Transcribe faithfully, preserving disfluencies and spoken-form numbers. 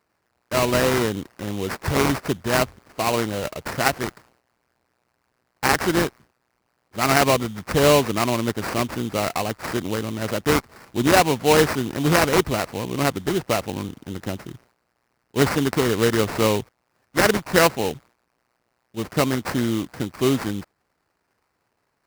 L A and, and was tased to death following a, a traffic accident. I don't have all the details, and I don't want to make assumptions. I, I like to sit and wait on that. I think when you have a voice, and, and we have a platform, we don't have the biggest platform in, in the country. We're syndicated radio, so you got to be careful with coming to conclusions.